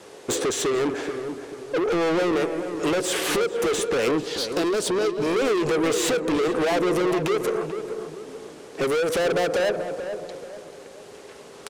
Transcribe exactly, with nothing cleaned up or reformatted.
to see him. Well, wait a minute, let's flip this thing and let's make me the recipient rather than the giver. Have you ever thought about that?